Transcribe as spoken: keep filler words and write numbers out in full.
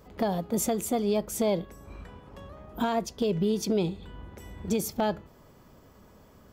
का तसलसल यकसर आज के बीच में जिस वक्त